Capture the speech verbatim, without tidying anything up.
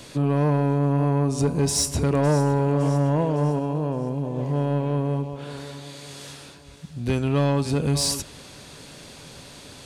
راز استراب دل راز است